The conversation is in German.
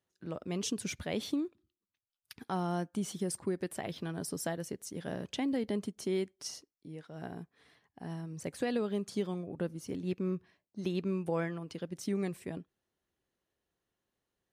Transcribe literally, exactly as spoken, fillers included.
Menschen zu sprechen, äh, die sich als queer bezeichnen. Also sei das jetzt ihre Genderidentität, ihre ähm, sexuelle Orientierung oder wie sie ihr Leben leben wollen und ihre Beziehungen führen.